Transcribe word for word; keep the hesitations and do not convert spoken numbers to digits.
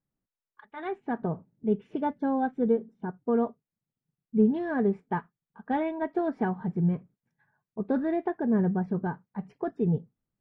新しさと歴史が調和する札幌。リニューアルした赤レンガ庁舎をはじめ、訪れたくなる場所があちこちに。